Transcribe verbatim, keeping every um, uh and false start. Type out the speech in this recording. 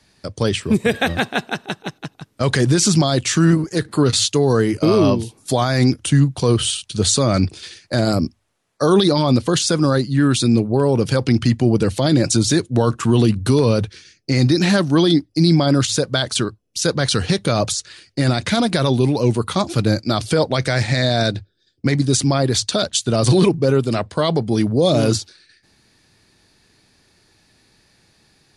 a place real quick. Okay, this is my true Icarus story of Ooh. flying too close to the sun. Um, early on, the first seven or eight years in the world of helping people with their finances, it worked really good and didn't have really any minor setbacks or setbacks or hiccups. And I kind of got a little overconfident, and I felt like I had maybe this Midas touch, that I was a little better than I probably was.